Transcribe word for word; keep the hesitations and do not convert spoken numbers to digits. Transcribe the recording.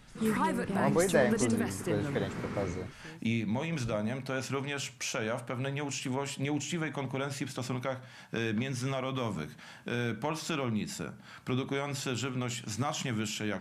Albo i dają diferente para fazer. I moim zdaniem to jest również przejaw pewnej nieuczciwości, nieuczciwej konkurencji w stosunkach międzynarodowych. Polscy rolnicy produkujący żywność znacznie wyższej jakości